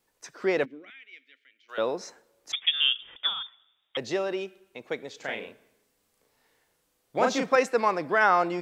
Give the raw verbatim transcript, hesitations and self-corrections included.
to create a variety of different drills to agility and quickness training. Once you place them on the ground, you